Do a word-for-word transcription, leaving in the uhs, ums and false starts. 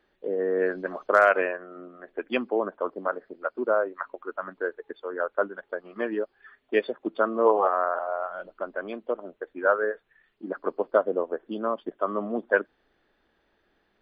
eh, demostrar en este tiempo, en esta última legislatura, y más concretamente desde que soy alcalde en este año y medio, que es escuchando a los planteamientos, las necesidades y las propuestas de los vecinos y estando muy cerca